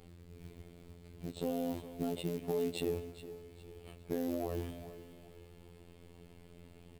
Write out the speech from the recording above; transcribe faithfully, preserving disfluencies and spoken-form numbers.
It's uh, nineteen forty-two. Fair warning.